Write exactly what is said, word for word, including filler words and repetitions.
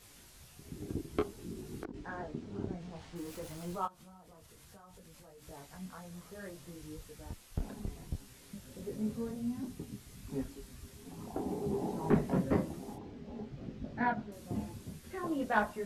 Uh, we're going to have to look at them. And Rob, not like it, golf it is way back. I'm, I'm very dubious about it. Is it recording now? Yes. Uh, tell me about your